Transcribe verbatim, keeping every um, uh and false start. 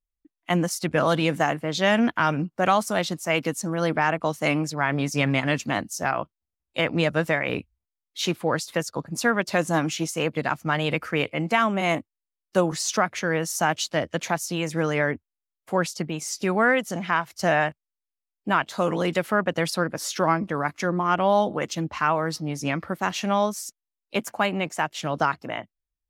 and the stability of that vision. Um, but also, I should say, did some really radical things around museum management. So it, we have a very, she forced fiscal conservatism. She saved enough money to create endowment. The structure is such that the trustees really are forced to be stewards and have to not totally defer, but there's sort of a strong director model, which empowers museum professionals. It's quite an exceptional document.